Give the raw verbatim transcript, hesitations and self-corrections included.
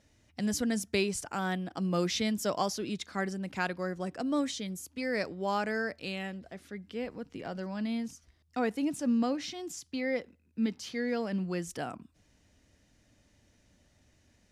And this one is based on emotion. So also each card is in the category of like emotion, spirit, water, and I forget what the other one is. Oh, I think it's emotion, spirit, material, and wisdom.